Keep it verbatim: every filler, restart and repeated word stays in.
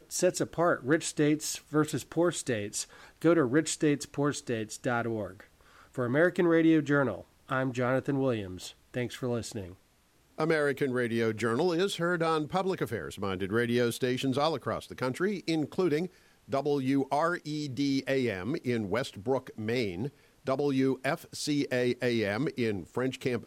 sets apart rich states versus poor states, go to rich states poor states dot org. For American Radio Journal, I'm Jonathan Williams. Thanks for listening. American Radio Journal is heard on public affairs-minded radio stations all across the country, including W R E D A M in Westbrook, Maine, W F C A A M in French Camp,